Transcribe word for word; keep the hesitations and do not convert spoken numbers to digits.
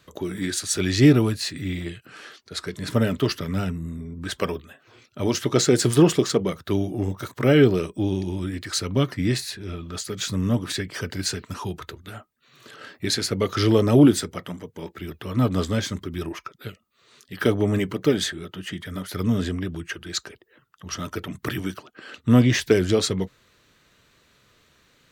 и социализировать, и, так сказать, несмотря на то, что она беспородная. А вот что касается взрослых собак, то, как правило, у этих собак есть достаточно много всяких отрицательных опытов, да. Если собака жила на улице, а потом попала в приют, то она однозначно поберушка, да. И как бы мы ни пытались ее отучить, она все равно на земле будет что-то искать, потому что она к этому привыкла. Многие считают, взял собаку